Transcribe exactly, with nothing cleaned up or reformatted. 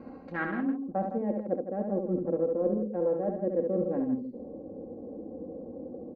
Hammond va ser acceptat al conservatori a l'edat de catorze anys.